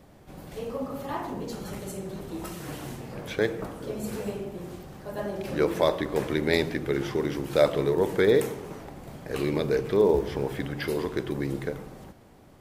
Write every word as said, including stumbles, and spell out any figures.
E con Cofferati invece vi siete sentiti? Sì. Che vi siete detti? Cosa ne dite? Gli ho fatto i complimenti per il suo risultato alle europee e lui mi ha detto sono fiducioso che tu vinca.